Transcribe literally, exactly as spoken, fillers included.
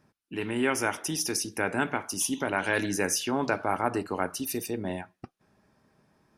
Les meilleurs artistes citadins participent à la réalisation d'apparats décoratifs éphémères.